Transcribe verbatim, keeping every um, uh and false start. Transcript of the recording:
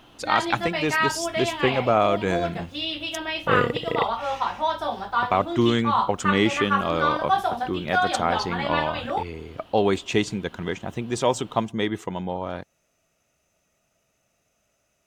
I แล้ว I นี่ก็ think ไม่ this กล้า this พูดได้ this ยังไง thing พู about พูดกับ um พี่ พี่ก็ไม่ฟัง พี่ก็บอกว่า เออ ขอโทษ ส่งมาตอนนี้ about เพิ่งคิด doing ออก ทำเลยนะ automation คะ or น้อง ๆ แล้วก็ of ส่ง of สติ doing กเกอร์หยอง ๆ advertising อะไรมา ก็ or ไม่รู้ uh, always chasing the conversion. I think this also comes maybe from a more uh,